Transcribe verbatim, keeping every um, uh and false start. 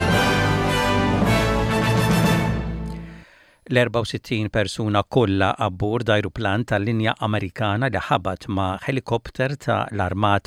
L-erba' u sittin persuna kollha abbord ajruplan tal-linja Amerikana li ħabat ma' helikopter ta' l-Armata